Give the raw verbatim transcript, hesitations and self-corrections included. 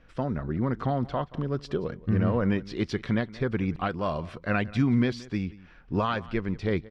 phone number. You want to call and talk to me? Let's do it. You mm-hmm. know, and it's it's a connectivity I love, and I do miss the live give and take.